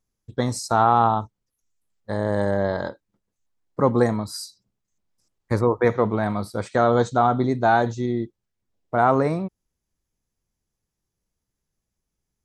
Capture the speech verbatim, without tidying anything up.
de pensar problemas, resolver problemas. Eu acho que ela vai te dar uma habilidade para além.